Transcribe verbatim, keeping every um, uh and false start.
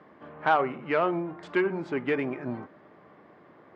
how young students are getting in